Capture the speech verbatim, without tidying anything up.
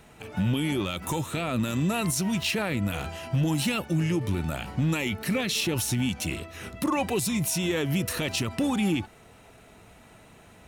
Мила, кохана, надзвичайна, моя улюблена, найкраща в світі. Пропозиція від хачапурі